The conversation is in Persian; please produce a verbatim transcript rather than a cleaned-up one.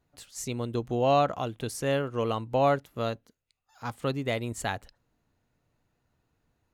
سیمون دوبوار، آلتوسر، رولان بارت و افرادی در این سطح.